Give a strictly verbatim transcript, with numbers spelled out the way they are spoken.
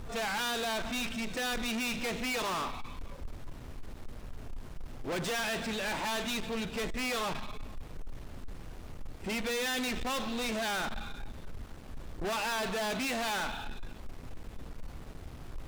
تعالى في كتابه كثيرا، وجاءت الأحاديث الكثيرة في بيان فضلها وآدابها